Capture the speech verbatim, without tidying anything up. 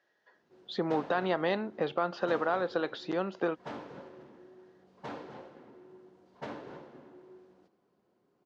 Simultàniament es van celebrar les eleccions dels